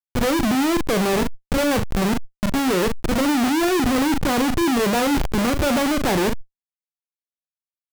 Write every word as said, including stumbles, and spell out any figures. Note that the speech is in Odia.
ମୋବାଇଲ କ୍ଷମା ପ୍ରଦାନକାରୀ